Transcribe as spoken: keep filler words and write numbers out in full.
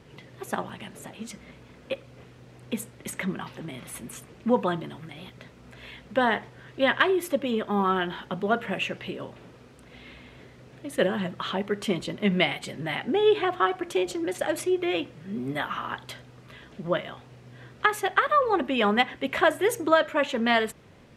That's all I got to say. It's, it, it's, it's coming off the medicines. We'll blame it on that. But, yeah, I used to be on a blood pressure pill. They said I have hypertension. Imagine that. Me have hypertension, Miss O C D? Not. Well, I said I don't want to be on that because this blood pressure medicine